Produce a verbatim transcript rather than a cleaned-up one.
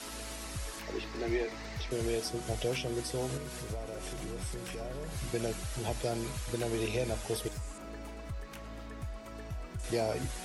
Aber ich bin dann wieder, ich bin dann wieder zurück nach Deutschland gezogen. Ich war da für über fünf Jahre. Bin dann, hab dann, bin dann wieder her nach Großbritannien. Ja,